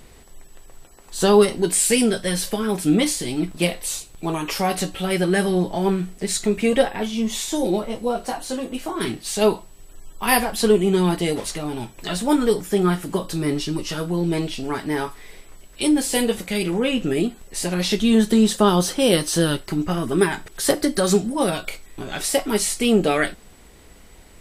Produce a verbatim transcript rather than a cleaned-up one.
So it would seem that there's files missing, yet when I tried to play the level on this computer, as you saw, it worked absolutely fine. So I have absolutely no idea what's going on. There's one little thing I forgot to mention, which I will mention right now. In the Sendificator README, it said I should use these files here to compile the map, except it doesn't work. I've set my Steam Direct.